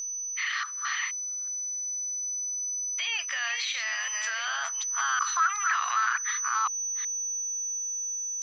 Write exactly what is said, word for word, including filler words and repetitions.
这个选择啊，荒岛啊，啊。